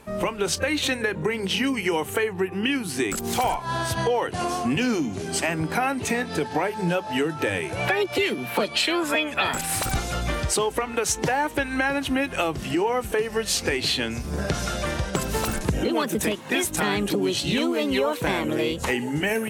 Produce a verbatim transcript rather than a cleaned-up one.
From the station that brings you your favorite music, talk, sports, news, and content to brighten up your day. Thank you for choosing us. So from the staff and management of your favorite station, we want to take this time to wish you and your family a Merry